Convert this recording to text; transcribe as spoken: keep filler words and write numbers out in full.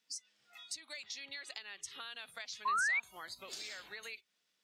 two great juniors and a ton of freshmen and sophomores, but we are really